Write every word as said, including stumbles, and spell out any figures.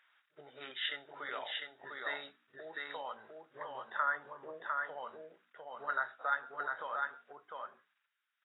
Haitian Creole, Creole, Auton, one more time, one more time, one last time, one last time, Auton.